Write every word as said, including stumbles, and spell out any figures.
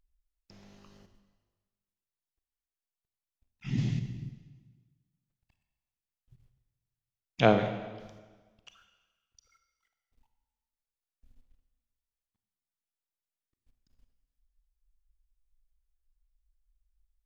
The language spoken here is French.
Ah ouais.